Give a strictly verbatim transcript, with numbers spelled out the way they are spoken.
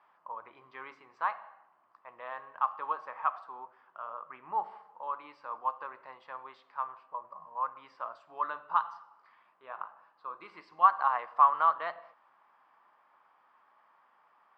or the injuries inside. And then afterwards it helps to uh, remove all these uh, water retention which comes from all these uh, swollen parts. Yeah, so this is what I found out that